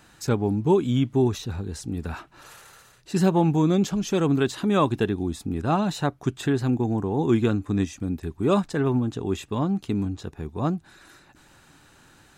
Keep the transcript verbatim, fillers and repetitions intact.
시사본부 이 부 시작하겠습니다. 시사본부는 청취자 여러분들의 참여 기다리고 있습니다. 샵 구칠삼공으로 의견 보내주시면 되고요. 짧은 문자 오십 원, 긴 문자 백 원.